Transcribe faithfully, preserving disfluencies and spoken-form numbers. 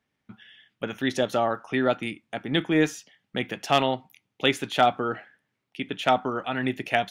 But the three steps are clear out the epinucleus, make the tunnel, place the chopper, keep the chopper underneath the capsule